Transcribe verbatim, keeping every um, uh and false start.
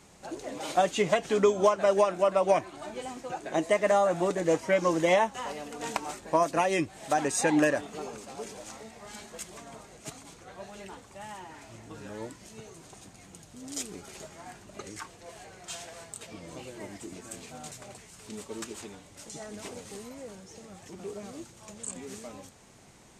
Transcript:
Uh, she had to do one by one, one by one. And take it off and put the frame over there for drying by the sun later. Sini kau duduk sini. Duduk lah.